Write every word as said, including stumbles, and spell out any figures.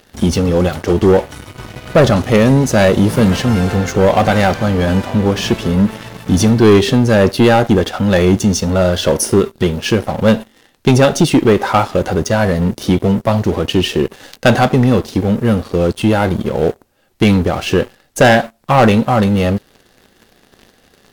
已经有两周多。外长佩恩在一份声明中说，澳大利亚官员通过视频已经对身在拘押地的程雷进行了首次领事访问，并将继续为他和他的家人提供帮助和支持，但他并没有提供任何拘押理由，并表示在二零二零年